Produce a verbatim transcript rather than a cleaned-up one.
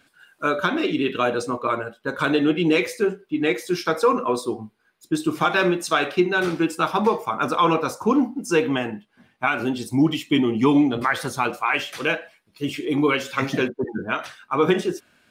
äh, kann der I D drei das noch gar nicht. Der kann ja nur die nächste, die nächste Station aussuchen. Jetzt bist du Vater mit zwei Kindern und willst nach Hamburg fahren. Also auch noch das Kundensegment. Ja, also wenn ich jetzt mutig bin und jung, dann mache ich das halt, fahre ich, oder? Dann kriege ich irgendwo welche Tankstellen. Ja. Aber wenn ich jetzt